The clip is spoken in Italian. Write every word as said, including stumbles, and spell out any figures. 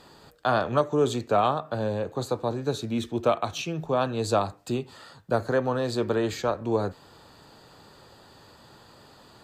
Eh, una curiosità, eh, questa partita si disputa a cinque anni esatti da Cremonese Brescia due a